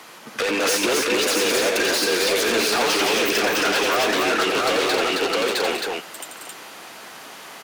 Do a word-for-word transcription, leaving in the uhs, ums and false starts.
Wenn das Geld nicht mehr wert ist, verwendet Tauschmittel mit einer Naturalien an Bedeutung.